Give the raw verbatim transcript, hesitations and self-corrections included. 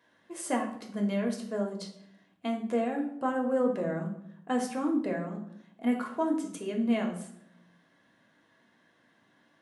I sacked the nearest village, and there bought a wheelbarrow, a strong barrel, and a quantity of nails.